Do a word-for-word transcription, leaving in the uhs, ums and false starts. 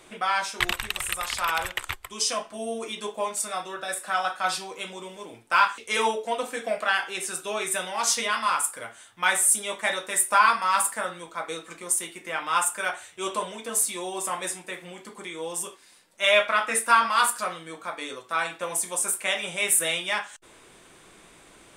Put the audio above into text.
embaixo o que vocês acharam do shampoo e do condicionador da escala Caju e Murumurum, tá? Eu, quando eu fui comprar esses dois, eu não achei a máscara. Mas sim, eu quero testar a máscara no meu cabelo, porque eu sei que tem a máscara. Eu tô muito ansioso, ao mesmo tempo muito curioso, é, pra testar a máscara no meu cabelo, tá? Então, se vocês querem resenha...